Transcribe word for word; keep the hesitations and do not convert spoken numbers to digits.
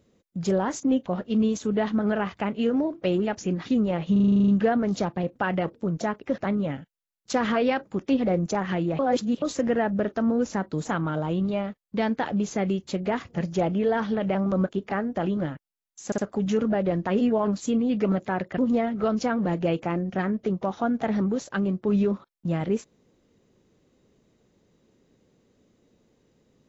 Jelas Nikoh ini sudah mengerahkan ilmu Pei Yap Sin hingga mencapai pada puncak kekuatannya. Cahaya putih dan cahaya Hijau segera bertemu satu sama lainnya, dan tak bisa dicegah terjadilah ledang memekikan telinga. Sekujur badan Tai Wong Sini gemetar, keruhnya goncang bagaikan ranting pohon terhembus angin puyuh, nyaris